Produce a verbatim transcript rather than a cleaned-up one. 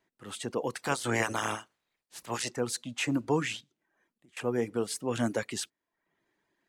Prostě to odkazuje na stvořitelský čin Boží. Když člověk byl stvořen taky